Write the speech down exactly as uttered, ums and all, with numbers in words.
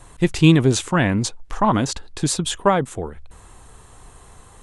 Fifteen of his friends promised to subscribe for it.